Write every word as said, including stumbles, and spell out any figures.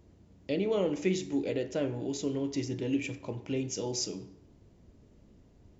Anyone on Facebook at that time will also notice the deluge of complaints also.